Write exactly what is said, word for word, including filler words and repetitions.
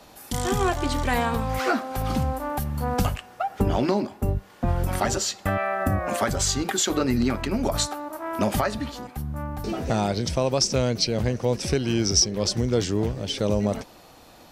Vai lá pedir pra ela. Não, não, não. Não faz assim. Não faz assim que o seu Danilinho aqui não gosta. Não faz biquinho. Ah, a gente fala bastante. É um reencontro feliz, assim. Gosto muito da Ju. Acho que ela é uma